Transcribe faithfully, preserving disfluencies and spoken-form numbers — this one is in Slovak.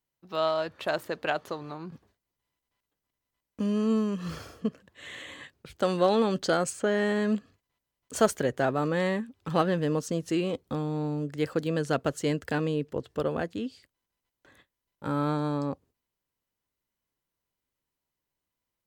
v čase pracovnom? Mm, v tom voľnom čase sa stretávame, hlavne v nemocnici, kde chodíme za pacientkami podporovať ich. A